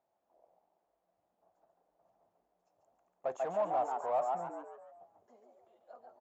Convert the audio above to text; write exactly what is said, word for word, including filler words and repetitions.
Почему у нас классный?